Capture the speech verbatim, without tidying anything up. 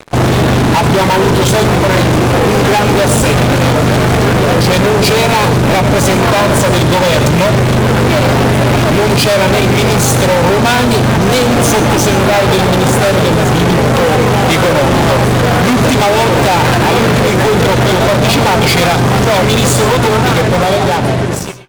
abbiamo avuto sempre un grande assetto, cioè non c'era rappresentanza del governo, non c'era né il ministro Romani né il sottosegretario del Ministero dello Sviluppo Economico. L'ultima volta, all'ultimo incontro a cui ho partecipato, c'era il ministro Rotondi che per la verità